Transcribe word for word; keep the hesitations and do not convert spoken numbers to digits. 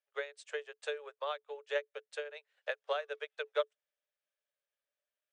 Grant's Treasure two with Michael Jack Paterni and play the victim got